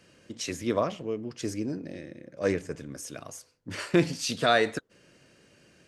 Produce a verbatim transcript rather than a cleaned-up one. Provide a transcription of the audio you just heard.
Bir çizgi var ve bu çizginin, eee, ayırt edilmesi lazım. Şikâyetim